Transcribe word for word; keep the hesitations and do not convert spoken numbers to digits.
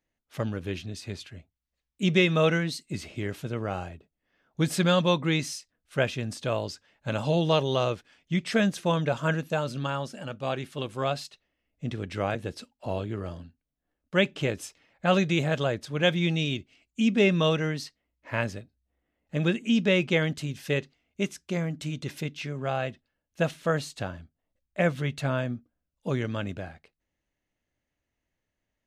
from Revisionist History. eBay Motors is here for the ride. With some elbow grease, fresh installs, and a whole lot of love, you transformed one hundred thousand miles and a body full of rust into a drive that's all your own. Brake kits, L E D headlights, whatever you need, eBay Motors has it. And with eBay Guaranteed Fit, it's guaranteed to fit your ride the first time, every time, or your money back.